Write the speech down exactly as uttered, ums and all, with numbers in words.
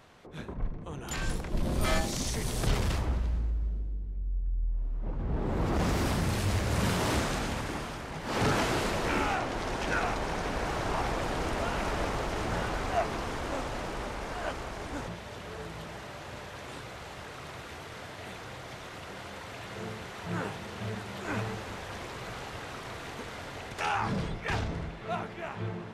Oh no. Oh, shit.